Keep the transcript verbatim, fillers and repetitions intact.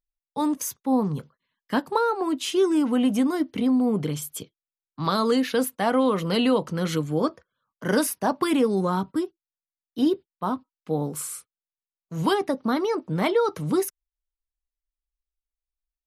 Он вспомнил, как мама учила его ледяной премудрости. Малыш осторожно лег на живот, растопырил лапы и пополз. В этот момент на лед выскочил